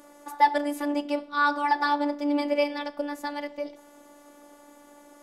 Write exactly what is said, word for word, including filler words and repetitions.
പ്രതിസന്ധിക്കും ആഗോളതാപനത്തിനുമെതിരെ നടക്കുന്ന സമരത്തിൽ